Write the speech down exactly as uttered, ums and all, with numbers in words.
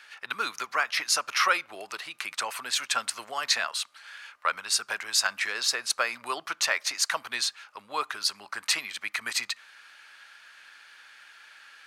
in a move that ratchets up a trade war that he kicked off on his return to the White House. Prime Minister Pedro Sanchez said Spain will protect its companies and workers and will continue to be committed